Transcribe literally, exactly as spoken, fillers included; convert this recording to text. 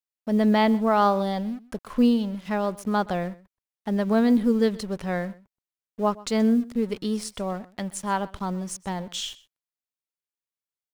When the men were all in, the queen, Harold's mother, and the women who lived with her, walked in through the east door and sat upon this bench.